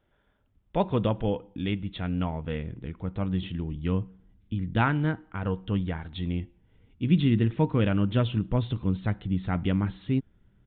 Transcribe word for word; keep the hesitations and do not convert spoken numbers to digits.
Poco dopo le diciannove del quattordici luglio, il Dan ha rotto gli argini. I vigili del fuoco erano già sul posto con sacchi di sabbia, ma, sen-